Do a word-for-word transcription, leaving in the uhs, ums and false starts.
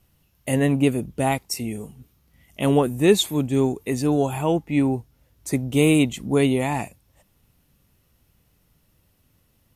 and then give it back to you. And what this will do is it will help you to gauge where you're at.